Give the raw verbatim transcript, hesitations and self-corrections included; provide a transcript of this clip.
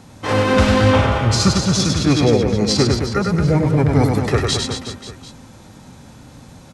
I'm sixty-six years old and will save every one of my birthday cakes.